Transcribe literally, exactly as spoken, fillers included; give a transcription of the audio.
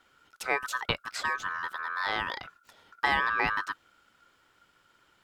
Turks are the children living in my area. I remember that